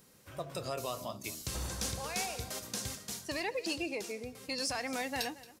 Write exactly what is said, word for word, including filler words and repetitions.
तब तक हर बात मानती है। सवेरा भी ठीक ही कहती थी, ये जो सारे मर्द है ना